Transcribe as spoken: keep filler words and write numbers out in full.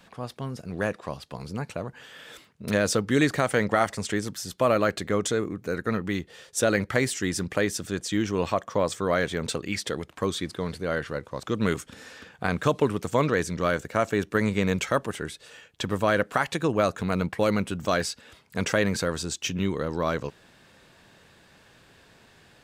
crossbuns and red crossbuns. Isn't that clever? Yeah, so Bewley's Cafe in Grafton Street is a spot I like to go to. They're going to be selling pastries in place of its usual hot cross variety until Easter, with the proceeds going to the Irish Red Cross. Good move. And coupled with the fundraising drive, the cafe is bringing in interpreters to provide a practical welcome and employment advice and training services to new arrivals.